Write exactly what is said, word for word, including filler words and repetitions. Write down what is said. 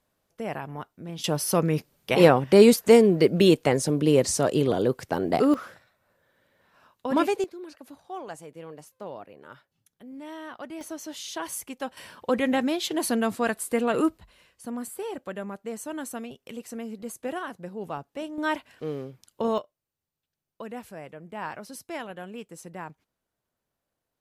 människor så mycket. Ja, det är just den biten som blir så illaluktande. Uh. Och man det... vet inte hur man ska förhålla sig till de där storyna. Nej, och det är så, så sjaskigt. Och, och de där människorna som de får att ställa upp, som man ser på dem, att det är sådana som är, liksom är i desperat behov av pengar. Mm. Och, och därför är de där. Och så spelar de lite sådär